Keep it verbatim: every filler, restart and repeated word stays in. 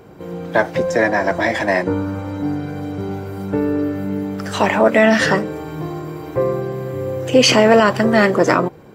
รับพิจารณาแล้วก็ให้คะแนนขอโทษด้วยนะคะที่ใช้เวลาตั้งนานกว่าจะเอา